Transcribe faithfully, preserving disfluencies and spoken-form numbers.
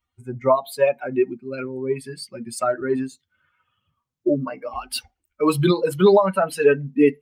The drop set I did with the lateral raises, like the side raises. Oh my god. It was been it's been a long time since I did